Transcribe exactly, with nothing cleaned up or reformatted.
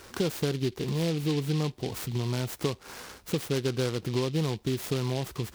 Sergej Tanjev zauzima posebno mesto. Sa svega devet godina upisuje Moskovski